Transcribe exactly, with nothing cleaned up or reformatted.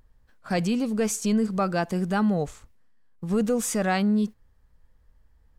ходили в гостиных богатых домов. Выдался ранний